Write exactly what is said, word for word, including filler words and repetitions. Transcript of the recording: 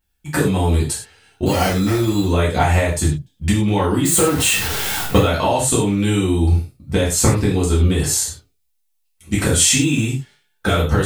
moment where I knew like I had to do more research, but I also knew that something was amiss because she got a person